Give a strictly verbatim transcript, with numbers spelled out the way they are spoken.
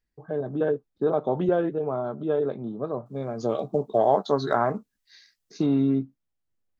hay là bê a, thế là có bê a nhưng mà bê a lại nghỉ mất rồi nên là giờ cũng không có cho dự án. Thì